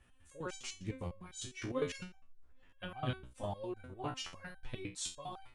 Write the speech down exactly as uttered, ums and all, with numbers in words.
forced to give up my situation, and I am followed and watched by a paid spy.